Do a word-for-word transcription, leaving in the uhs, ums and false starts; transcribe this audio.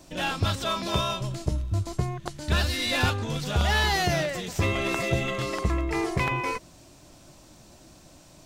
La masomo kazi ya kuza